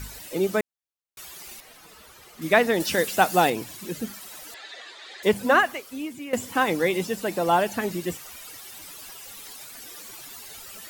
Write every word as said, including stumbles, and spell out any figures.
Anybody? You guys are in church. Stop lying. It's not the easiest time, right? It's just like a lot of times you just...